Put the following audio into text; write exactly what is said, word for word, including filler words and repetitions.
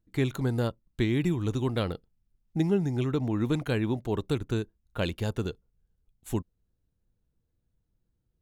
കേൾക്കുമെന്ന പേടി ഉള്ളതുകൊണ്ടാണ് നിങ്ങൾ നിങ്ങളുടെ മുഴുവൻ കഴിവും പുറത്തെടുത്ത് കളിക്കാത്തത്. ഫുട്